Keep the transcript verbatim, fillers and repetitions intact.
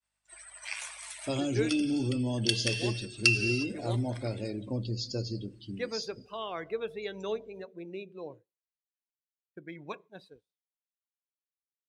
Par un joli mouvement de sa tête frisée, Armand Carrel contesta cet optimisme. Give us the power, give us the anointing that we need, Lord, to be witnesses.